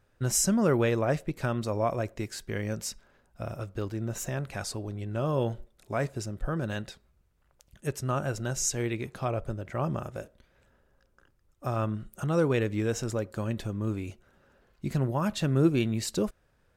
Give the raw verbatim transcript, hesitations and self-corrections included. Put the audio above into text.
In a similar way, life becomes a lot like the experience uh, of building the sandcastle. When you know life is impermanent, it's not as necessary to get caught up in the drama of it. Um, another way to view this is like going to a movie. You can watch a movie and you still